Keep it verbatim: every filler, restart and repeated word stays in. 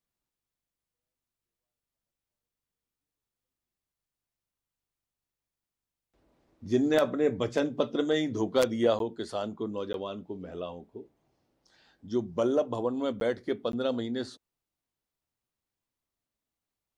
जिनने अपने वचन पत्र में ही धोखा दिया हो किसान को, नौजवान को, महिलाओं को, जो बल्लभ भवन में बैठ के पंद्रह महीने